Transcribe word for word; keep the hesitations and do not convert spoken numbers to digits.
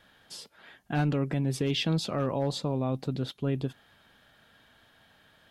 And organizations are also allowed to display the